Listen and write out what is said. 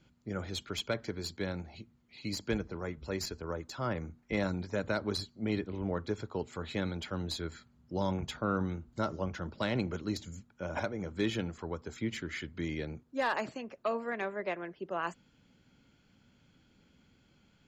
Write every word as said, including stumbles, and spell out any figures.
you know, his perspective has been he, he's been at the right place at the right time, and that that was made it a little more difficult for him in terms of long-term, not long-term planning, but at least uh, having a vision for what the future should be. And yeah, I think over and over again when people ask